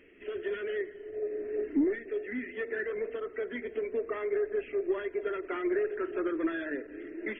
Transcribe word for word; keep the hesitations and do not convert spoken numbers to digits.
Sir जिन्होंने मेरी तजवीज ये कहकर मुस्तरद कर दी कि तुमको कांग्रेस ने शुगवाई की तरह कांग्रेस का सदर बनाया है।